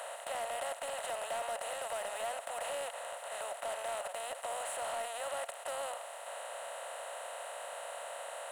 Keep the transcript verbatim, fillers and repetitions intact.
कॅनडातील जंगलामधील वणव्यांपुढे लोकांना अगदी असहाय्य वाटतं.